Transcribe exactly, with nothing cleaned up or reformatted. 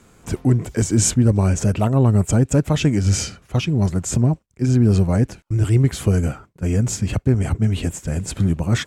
Und es ist wieder mal seit langer, langer Zeit, seit Fasching ist es, Fasching war das letzte Mal, ist es wieder soweit, eine Remix-Folge. Der Jens, ich habe hab nämlich jetzt, der Jens ist ein bisschen überrascht,